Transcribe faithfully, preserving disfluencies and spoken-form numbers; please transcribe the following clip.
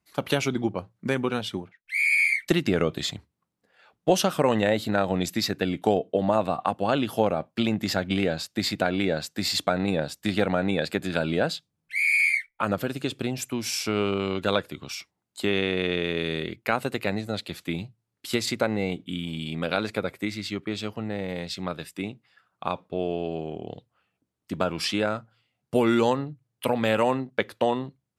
θα πιάσω την κούπα. Δεν μπορεί να είναι σίγουρος. Τρίτη ερώτηση. Πόσα χρόνια έχει να αγωνιστεί σε τελικό ομάδα από άλλη χώρα πλην της Αγγλίας, της Ιταλίας, της Ισπανίας, της Γερμανίας και της Γαλλίας? Αναφέρθηκες πριν στους ε, Γκαλάκτικους και κάθεται κανείς να σκεφτεί ποιες ήταν οι μεγάλες κατακτήσεις οι οποίες έχουν σημαδευτεί από την παρουσία πολλών τρομερών παικτών